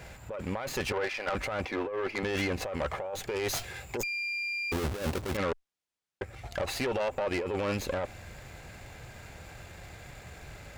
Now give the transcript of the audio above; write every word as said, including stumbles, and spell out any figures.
But in my situation, I'm trying to lower humidity inside my crawl space. This is the vent that we're going to. I've sealed off all the other ones. And